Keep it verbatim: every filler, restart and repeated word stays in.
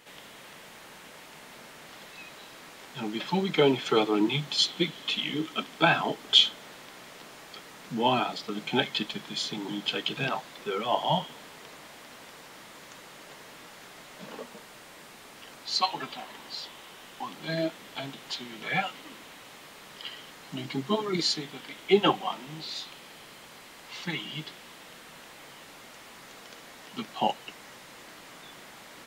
Now, before we go any further, I need to speak to you about the wires that are connected to this thing when you take it out. There are solder pads, one there and two there. And you can probably see that the inner ones feed the pot.